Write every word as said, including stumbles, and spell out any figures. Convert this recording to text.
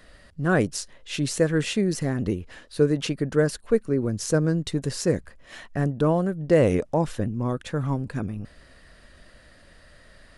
Nights, she set her shoes handy so that she could dress quickly when summoned to the sick, and dawn of day often marked her homecoming.